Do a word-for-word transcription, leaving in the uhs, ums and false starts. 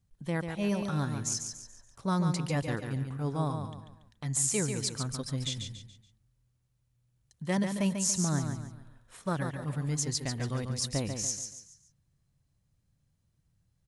Their pale eyes clung together in prolonged and serious consultation. Then a faint smile fluttered over Missus van der Luyden's face.